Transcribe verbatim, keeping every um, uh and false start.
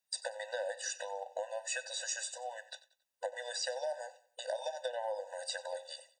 вспоминать, что он вообще-то существует по милости Аллаха, и Аллах даровал ему эти благи.